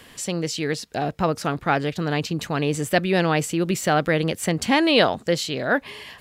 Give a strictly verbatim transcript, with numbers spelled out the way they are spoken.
This year's uh, Public Song Project in the nineteen twenties is W N Y C will be celebrating its centennial this year.